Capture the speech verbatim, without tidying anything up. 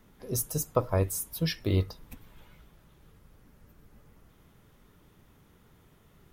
Ist es bereits zu spät.